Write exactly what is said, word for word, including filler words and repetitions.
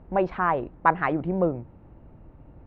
ไม่ใช่ปัญหาอยู่ที่มึง